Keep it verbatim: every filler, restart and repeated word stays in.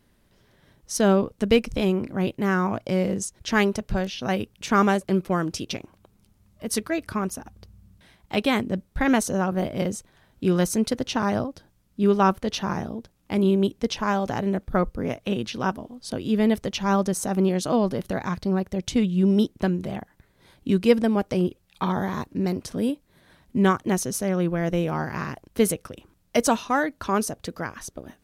So the big thing right now is trying to push like trauma-informed teaching. It's a great concept. Again, the premise of it is you listen to the child, you love the child, and you meet the child at an appropriate age level. So even if the child is seven years old, if they're acting like they're two, you meet them there. You give them what they are at mentally, not necessarily where they are at physically. It's a hard concept to grasp with.